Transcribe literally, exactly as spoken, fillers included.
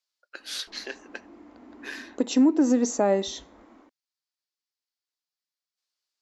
Почему ты зависаешь?